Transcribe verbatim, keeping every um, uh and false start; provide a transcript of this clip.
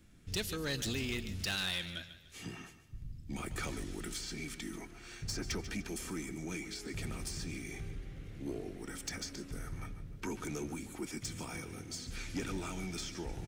Differently in time. My coming would have saved you, set your people free in ways they cannot see. War would have tested them, broken the weak with its violence, yet allowing the strong